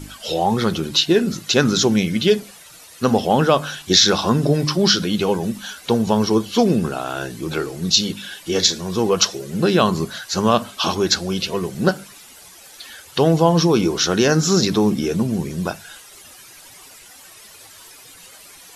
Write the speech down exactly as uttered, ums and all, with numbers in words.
皇上就是天子，天子受命于天，那么皇上也是横空出世的一条龙。东方说纵然有点容器，也只能做个虫的样子，怎么还会成为一条龙呢？东方朔有时连自己都也弄不明白。